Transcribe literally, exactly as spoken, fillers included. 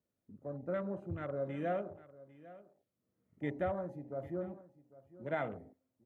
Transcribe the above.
encontramos una realidad que estaba en situación grave.